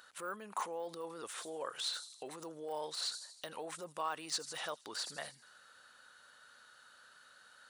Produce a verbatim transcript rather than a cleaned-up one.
Vermin crawled over the floors, over the walls, and over the bodies of the helpless men.